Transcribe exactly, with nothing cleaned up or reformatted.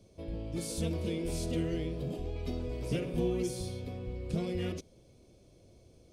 There's something stirring. Is that a voice calling out?